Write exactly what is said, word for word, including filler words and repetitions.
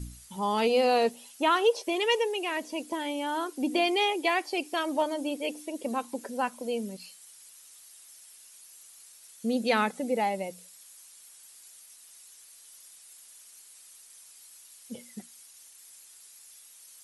Hayır. Ya hiç denemedin mi gerçekten ya? Bir dene, gerçekten bana diyeceksin ki bak bu kız haklıymış. Midye artı bira, evet.